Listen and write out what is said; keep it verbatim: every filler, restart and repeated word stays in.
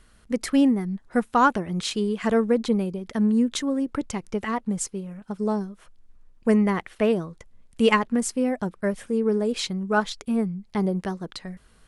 Between them, her father and she had originated a mutually protective atmosphere of love. When that failed, the atmosphere of earthly relation rushed in and enveloped her.